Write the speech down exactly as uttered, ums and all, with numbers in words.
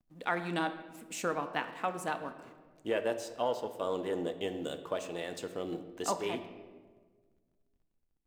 are you not sure about that? How does that work? Yeah, that's also found in the in the question answer from the okay. state.